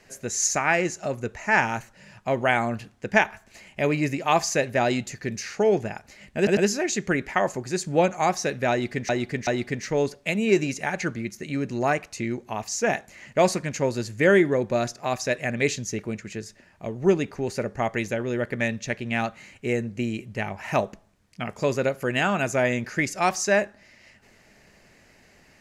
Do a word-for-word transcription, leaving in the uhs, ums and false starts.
It's the size of the path around the path. And we use the offset value to control that. Now, this, this is actually pretty powerful because this one offset value, value, value controls any of these attributes that you would like to offset. It also controls this very robust offset animation sequence, which is a really cool set of properties that I really recommend checking out in the D A W help. Now, I'll close that up for now, and as I increase offset,